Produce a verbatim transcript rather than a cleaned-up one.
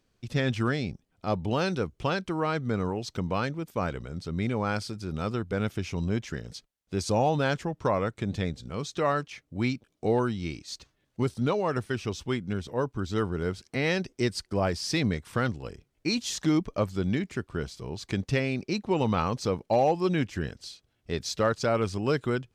Tangerine, a blend of plant-derived minerals combined with vitamins, amino acids, and other beneficial nutrients. This all-natural product contains no starch, wheat, or yeast. With no artificial sweeteners or preservatives, and it's glycemic friendly. Each scoop of the NutriCrystals contain equal amounts of all the nutrients. It starts out as a liquid,